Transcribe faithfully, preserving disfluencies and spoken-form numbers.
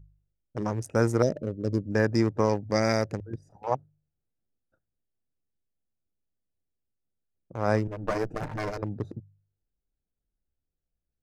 القميص الأزرق بلادي بلادي، وتقف بقى تمارين الصباح. أيمن بقى يطلع احنا بقى ننبسط.